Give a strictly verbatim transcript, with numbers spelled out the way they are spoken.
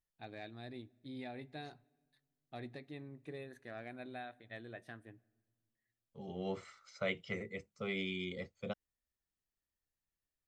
al Real Madrid. Y ahorita, ahorita, ¿quién crees que va a ganar la final de la Champions? Uf, sabes que estoy esperando